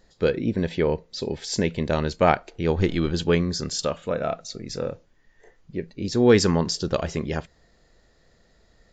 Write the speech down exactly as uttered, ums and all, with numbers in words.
but even if you're sort of snaking down his back, he'll hit you with his wings and stuff like that. So he's a he's always a monster that I think you have